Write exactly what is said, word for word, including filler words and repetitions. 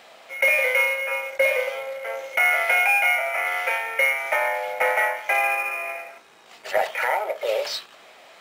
What kind of fish?